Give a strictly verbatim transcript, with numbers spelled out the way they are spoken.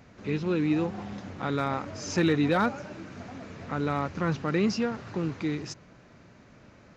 Eso debido a la celeridad, a la transparencia con que